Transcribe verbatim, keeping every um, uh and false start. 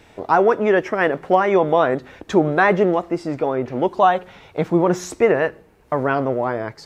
I want you to try and apply your mind to imagine what this is going to look like if we want to spin it around the y-axis.